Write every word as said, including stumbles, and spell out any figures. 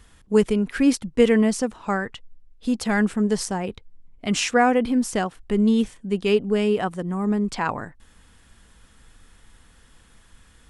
With increased bitterness of heart, he turned from the sight, and shrouded himself beneath the gateway of the Norman Tower.